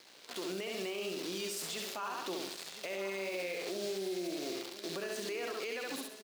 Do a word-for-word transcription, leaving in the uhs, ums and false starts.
neném, e isso de fato é, o, o brasileiro ele acostuma